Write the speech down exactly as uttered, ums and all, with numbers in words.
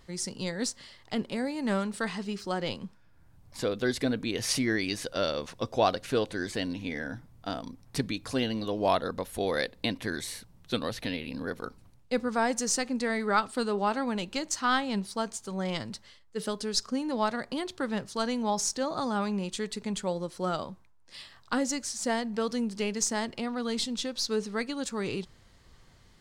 recent years, an area known for heavy flooding. So there's going to be a series of aquatic filters in here um, to be cleaning the water before it enters the North Canadian River. It provides a secondary route for the water when it gets high and floods the land. The filters clean the water and prevent flooding while still allowing nature to control the flow. Isaacs said building the data set and relationships with regulatory agencies